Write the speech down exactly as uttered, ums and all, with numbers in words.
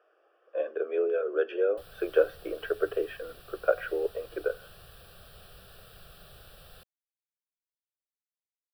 and Amelia Reggio suggests the interpretation perpetual incubus.